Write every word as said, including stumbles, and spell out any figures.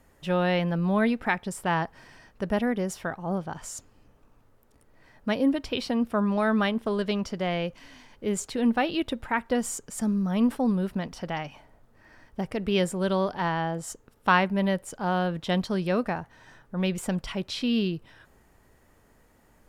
joy. And the more you practice that, the better it is for all of us. My invitation for more mindful living today is to invite you to practice some mindful movement today. That could be as little as five minutes of gentle yoga, or maybe some Tai Chi,